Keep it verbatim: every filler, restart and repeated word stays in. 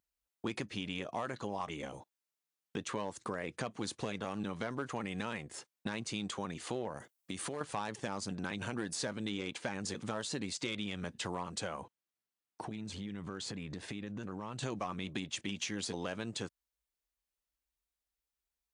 Wikipedia article audio. The twelfth Grey Cup was played on November twenty-ninth, nineteen twenty-four, before five thousand nine hundred seventy-eight fans at Varsity Stadium at Toronto. Queen's University defeated the Toronto Bommy Beach Beachers eleven to